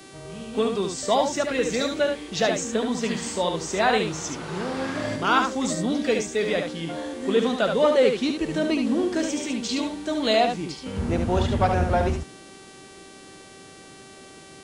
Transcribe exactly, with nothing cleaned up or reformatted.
Quando o sol se apresenta, já estamos em solo cearense. Marfos nunca esteve aqui. O levantador da equipe também nunca se sentiu tão leve. Depois que eu paguei na